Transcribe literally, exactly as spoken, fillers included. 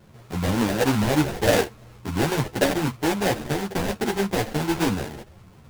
O balneário Maricel, demonstraram empolgação com a apresentação do vilão.